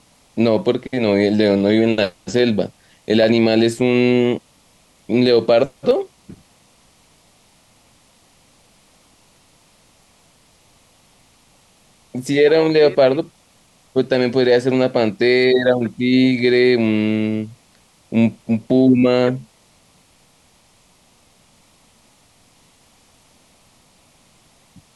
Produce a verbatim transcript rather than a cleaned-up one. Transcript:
No, porque no, el león no vive en la selva. El animal es un, un leopardo. Si era un leopardo, pues también podría ser una pantera, un tigre, un, un, un puma.